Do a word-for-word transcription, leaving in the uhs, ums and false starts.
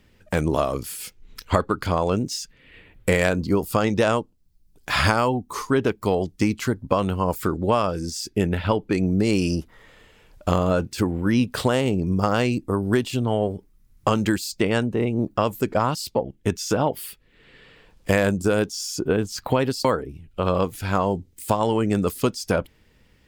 and love. HarperCollins, and you'll find out how critical Dietrich Bonhoeffer was in helping me uh, to reclaim my original understanding of the gospel itself. And uh, it's it's quite a story of how following in the footsteps